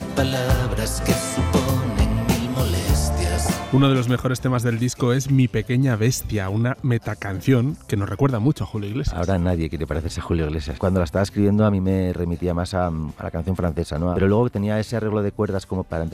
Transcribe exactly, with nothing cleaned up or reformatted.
Palabras que suponen mil molestias. Uno de los mejores temas del disco es Mi Pequeña Bestia, una metacanción que nos recuerda mucho a Julio Iglesias. Ahora nadie quiere parecerse a Julio Iglesias. Cuando la estaba escribiendo a mí me remitía más a, a la canción francesa, ¿no? Pero luego tenía ese arreglo de cuerdas como para